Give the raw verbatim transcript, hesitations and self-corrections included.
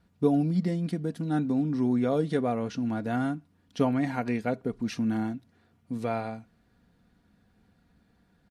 به امید اینکه بتونن به اون رویایی که براش اومدن جامعه حقیقت بپوشونن و